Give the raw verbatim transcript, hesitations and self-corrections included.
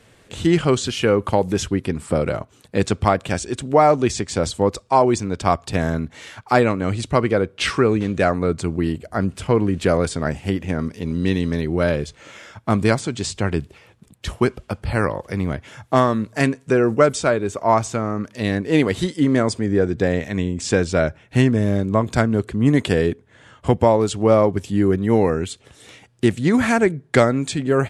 He hosts a show called This Week in Photo. It's a podcast. It's wildly successful. It's always in the top ten. I don't know. He's probably got a trillion downloads a week. I'm totally jealous, and I hate him in many, many ways. Um, they also just started Twip Apparel. Anyway, um, and their website is awesome. And anyway, he emails me the other day, and he says, uh, hey, man, long time no communicate. Hope all is well with you and yours. If you had a gun to your